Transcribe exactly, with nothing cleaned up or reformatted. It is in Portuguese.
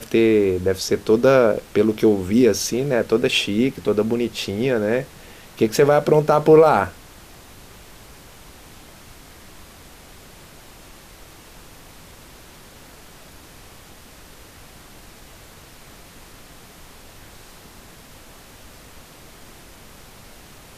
ter, deve ser toda, pelo que eu vi assim, né? Toda chique, toda bonitinha, né? O que que você vai aprontar por lá?